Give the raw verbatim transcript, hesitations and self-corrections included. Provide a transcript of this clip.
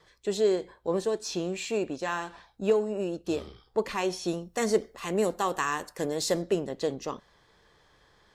就是我们说情绪比较忧郁一点，不开心，但是还没有到达可能生病的症状。